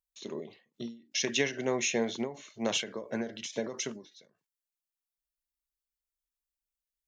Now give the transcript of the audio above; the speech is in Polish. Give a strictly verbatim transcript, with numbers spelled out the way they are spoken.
strój i przedzierzgnął się znów w naszego energicznego przywódcę.